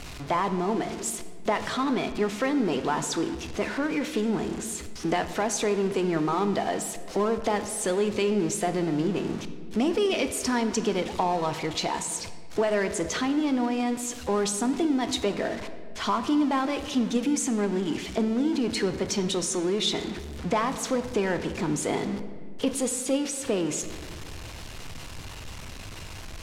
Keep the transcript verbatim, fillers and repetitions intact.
Bad moments. That comment your friend made last week that hurt your feelings. That frustrating thing your mom does. Or that silly thing you said in a meeting. Maybe it's time to get it all off your chest. Whether it's a tiny annoyance or something much bigger, talking about it can give you some relief and lead you to a potential solution. That's where therapy comes in. It's a safe space